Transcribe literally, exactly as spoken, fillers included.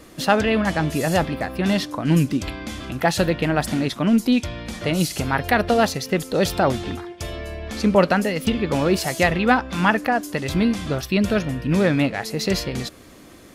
os abre una cantidad de aplicaciones con un tic. En caso de que no las tengáis con un tic, tenéis que marcar todas excepto esta última. Es importante decir que, como veis aquí arriba, marca tres mil doscientos veintinueve megas, ese es el